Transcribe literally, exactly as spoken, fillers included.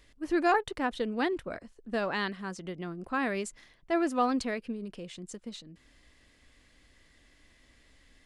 With regard to Captain Wentworth, though Anne hazarded no inquiries, there was voluntary communication sufficient.